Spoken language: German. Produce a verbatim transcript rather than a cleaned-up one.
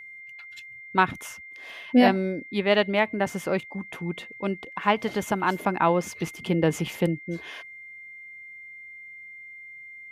Macht's. Ja. Ähm, ihr werdet merken, dass es euch gut tut und haltet es am Anfang aus, bis die Kinder sich finden.